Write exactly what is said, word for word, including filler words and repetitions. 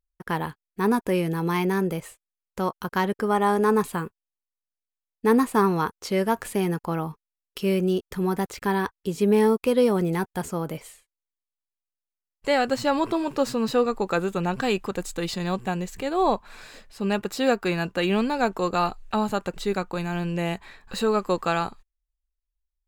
だからナナという名前なんです、と明るく笑うナナさん。ナナさんは中学生の頃、急に友達からいじめを受けるようになったそうです。で、私はもともとその小学校からずっと仲いい子たちと一緒におったんですけど、そのやっぱ中学になったらいろんな学校が合わさった中学校になるんで、小学校から